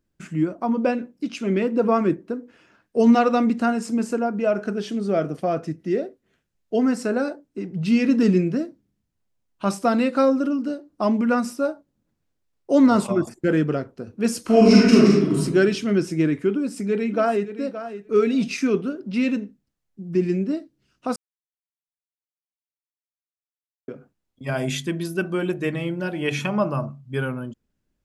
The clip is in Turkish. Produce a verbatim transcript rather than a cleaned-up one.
üflüyor. Ama ben içmemeye devam ettim. Onlardan bir tanesi mesela bir arkadaşımız vardı Fatih diye. O mesela e, ciğeri delindi. Hastaneye kaldırıldı ambulansta. Ondan sonra Aa. sigarayı bıraktı. Ve sporcu çocuktu. Sigara içmemesi gerekiyordu ve sigarayı gayet de gayet öyle içiyordu. Ciğeri delindi. Ya işte biz de böyle deneyimler yaşamadan bir an önce